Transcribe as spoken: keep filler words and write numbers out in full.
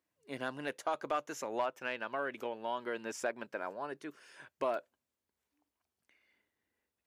And I'm going to talk about this a lot tonight. And I'm already going longer in this segment than I wanted to. But